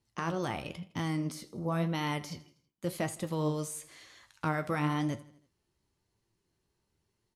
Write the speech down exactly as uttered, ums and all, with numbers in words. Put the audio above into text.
Adelaide, and WOMAD, the festivals, are a brand that